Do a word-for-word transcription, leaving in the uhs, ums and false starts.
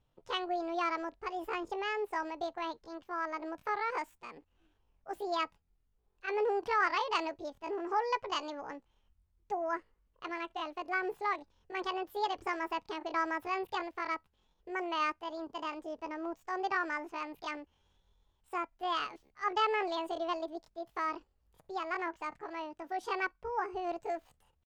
kan gå in och göra mot Paris Saint-Germain som B K Häcken kvalade mot förra hösten. Och se att ja, men hon klarar ju den uppgiften, hon håller på den nivån. Då är man aktuell för ett landslag. Man kan inte se det på samma sätt kanske i damallsvenskan för att man möter inte den typen av motstånd i damallsvenskan. Så att eh, av den anledningen så är det väldigt viktigt för spelarna också att komma ut och få känna på hur tufft